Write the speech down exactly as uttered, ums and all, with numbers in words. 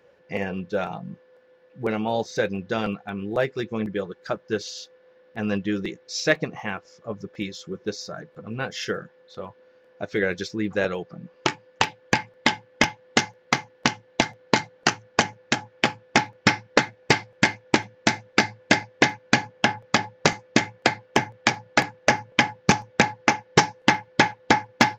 And um, when I'm all said and done, I'm likely going to be able to cut this and then do the second half of the piece with this side, but I'm not sure. So I figured I'd just leave that open.